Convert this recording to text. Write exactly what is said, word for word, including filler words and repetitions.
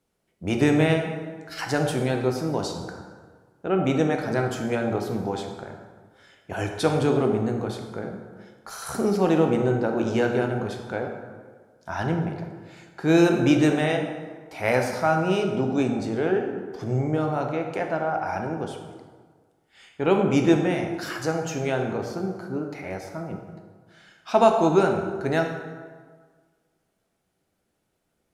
믿음의 가장 중요한 것은 무엇인가? 여러분, 믿음의 가장 중요한 것은 무엇일까요? 열정적으로 믿는 것일까요? 큰 소리로 믿는다고 이야기하는 것일까요? 아닙니다. 그 믿음의 대상이 누구인지를 분명하게 깨달아 아는 것입니다. 여러분, 믿음의 가장 중요한 것은 그 대상입니다. 하박국은 그냥